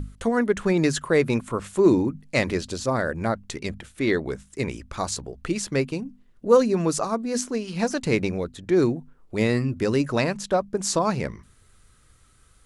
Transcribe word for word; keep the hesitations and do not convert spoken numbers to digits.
Torn between his craving for food and his desire not to interfere with any possible peacemaking, William was obviously hesitating what to do when Billy glanced up and saw him.